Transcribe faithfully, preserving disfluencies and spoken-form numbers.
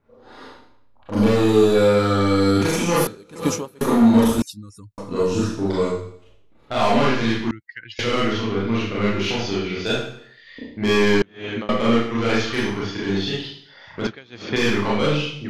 Mais euh, qu'est-ce que tu as fait comme montre destination? Alors juste pour... Euh... Alors moi j'ai fait pas mal de choses, honnêtement j'ai pas mal de chance, je sais. Mais il m'a pas mal ouvert l'esprit, donc c'était bénéfique. En tout cas j'ai fait le Cambodge, du